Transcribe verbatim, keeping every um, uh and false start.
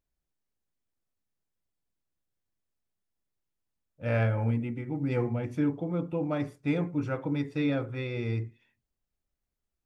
É um inimigo meu, mas eu, como eu estou mais tempo, já comecei a ver.